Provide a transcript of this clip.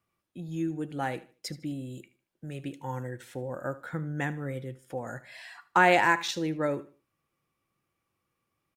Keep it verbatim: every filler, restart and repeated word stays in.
you would like to be maybe honored for or commemorated for. I actually wrote